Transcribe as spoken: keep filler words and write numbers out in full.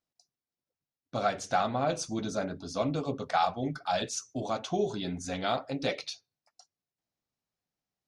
Bereits damals wurde seine besondere Begabung als Oratoriensänger entdeckt.